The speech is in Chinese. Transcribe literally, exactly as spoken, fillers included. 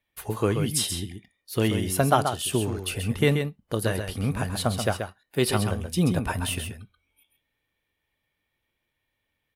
符合预期，所以三大指数全天都在平盘上下，非常冷静的盘旋。